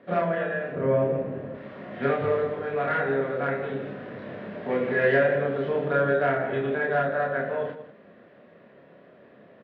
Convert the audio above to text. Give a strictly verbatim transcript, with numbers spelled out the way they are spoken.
Estaba allá adentro, yo no te lo recomiendo a nadie lo que está aquí, porque allá adentro se sufre de verdad y tú tienes que adaptarte a todo.